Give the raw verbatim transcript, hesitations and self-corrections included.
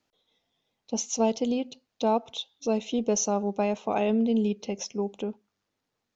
Das zweite Lied, "Dubbed", sei viel besser, wobei er vor allem den Liedtext lobte.